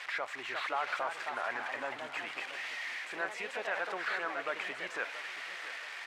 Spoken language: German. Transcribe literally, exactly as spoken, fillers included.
Wirtschaftliche Schlagkraft in einem Energiekrieg. Finanziert wird der Rettungsschirm über Kredite.